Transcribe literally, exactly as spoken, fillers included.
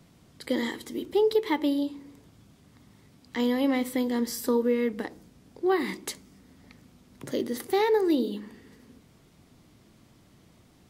It's gonna have to be Pinky Peppy. I know you might think I'm so weird, but what? Play this family.